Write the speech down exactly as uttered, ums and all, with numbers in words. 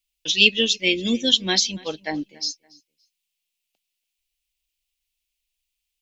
Los libros de nudos más importantes.